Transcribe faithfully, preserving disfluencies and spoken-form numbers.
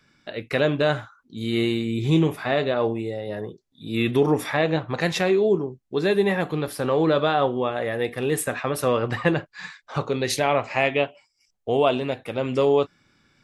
الكلام ده يهينه في حاجة او ي- يعني يضره في حاجة ما كانش هيقوله. وزائد ان احنا كنا في سنة اولى بقى، ويعني كان لسه الحماسة واخدانا ما كناش نعرف حاجة، وهو قال لنا الكلام دوت.